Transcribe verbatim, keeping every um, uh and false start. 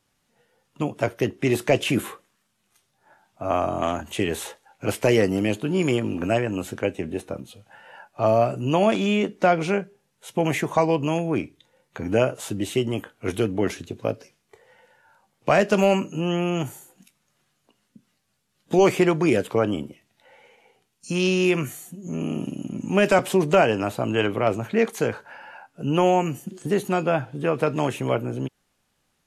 ну, так сказать, перескочив а, через расстояние между ними и мгновенно сократив дистанцию. А, но и также с помощью холодного «вы», когда собеседник ждет больше теплоты. Поэтому м- плохи любые отклонения. И мы это обсуждали, на самом деле, в разных лекциях, но здесь надо сделать одно очень важное замечание.